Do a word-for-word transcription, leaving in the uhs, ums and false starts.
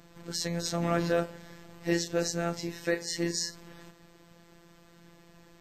a singer-songwriter. His personality fits his